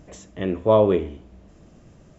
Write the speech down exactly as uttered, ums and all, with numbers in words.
and Huawei.